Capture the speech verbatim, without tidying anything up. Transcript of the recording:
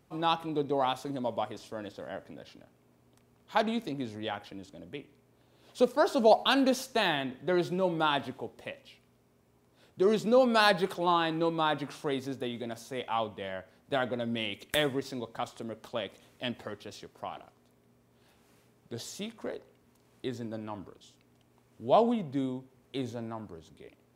knocking the door asking him about his furnace or air conditioner? How do you think his reaction is going to be? So first of all, understand there is no magical pitch. There is no magic line, no magic phrases that you're going to say out there that are going to make every single customer click and purchase your product. The secret is in the numbers. What we do is a numbers game.